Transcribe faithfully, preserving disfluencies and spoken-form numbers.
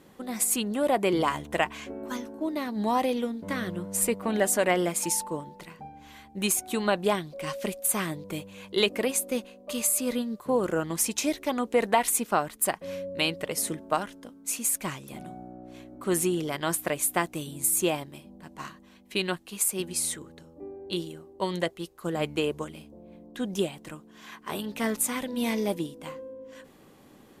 una signora dell'altra, qualcuna muore lontano se con la sorella si scontra. Di schiuma bianca, frizzante, le creste che si rincorrono, si cercano per darsi forza, mentre sul porto si scagliano. Così la nostra estate insieme, papà, fino a che sei vissuto. Io, onda piccola e debole, tu dietro, a incalzarmi alla vita.